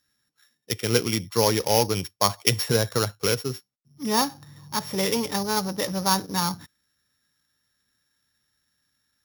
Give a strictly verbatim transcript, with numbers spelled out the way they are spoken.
It can literally draw your organs back into their correct places. Yeah, absolutely. I'm going to have a bit of a rant now.